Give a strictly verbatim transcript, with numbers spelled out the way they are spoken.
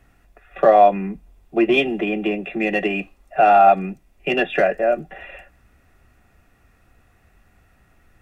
from within the Indian community um, in Australia.